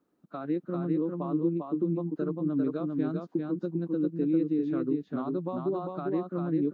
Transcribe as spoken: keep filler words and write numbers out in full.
కార్యక్రమంలో పాల్గొని కుటుంబం తరపున మెగా ఫ్యాన్స్ కు కృతజ్ఞతలు తెలియజేశాడు నాగబాబు. ఆ కార్యక్రమం